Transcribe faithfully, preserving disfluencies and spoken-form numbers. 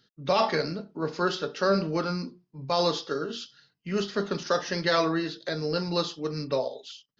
"Docken" refers to turned wooden balusters used for construction galleries and limbless wooden dolls.